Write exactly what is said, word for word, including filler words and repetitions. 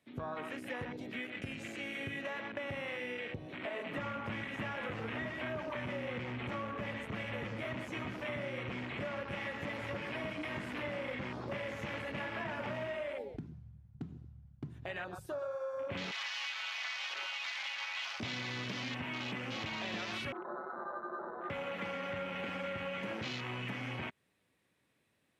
Français celle qui est issue de paix. And don't criticize or let away. Don't let us play the games you play. Your dance is your play, you slay. This is another way. And I'm so And I'm so